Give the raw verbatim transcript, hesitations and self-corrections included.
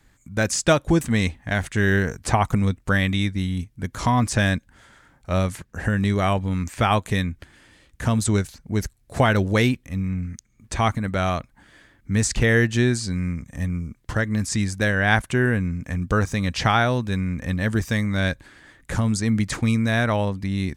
that stuck with me after talking with Brandy. The the content of her new album Falcon comes with with quite a weight, and talking about miscarriages and and pregnancies thereafter, and and birthing a child, and and everything that comes in between that, all of the